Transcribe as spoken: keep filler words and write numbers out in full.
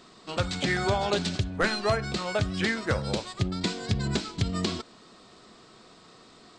Left you all it went right and left you go.